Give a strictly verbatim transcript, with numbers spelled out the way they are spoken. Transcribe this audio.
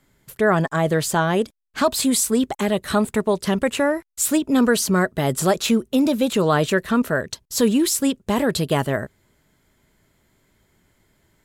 on either side helps you sleep at a comfortable temperature. Sleep Number smart beds let you individualize your comfort so you sleep better together.